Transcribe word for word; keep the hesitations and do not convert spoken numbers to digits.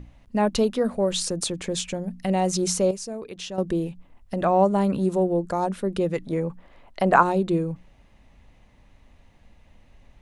Now take your horse, said Sir Tristram, and as ye say so, it shall be, and all thine evil will God forgive it you, and I do.